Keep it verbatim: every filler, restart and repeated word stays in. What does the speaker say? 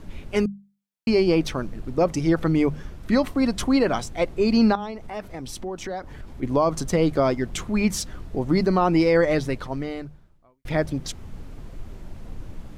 in the N C double A tournament. We'd love to hear from you. Feel free to tweet at us at eighty-nine F M Sports Wrap. We'd love to take uh, your tweets. We'll read them on the air as they come in. Uh, we've had some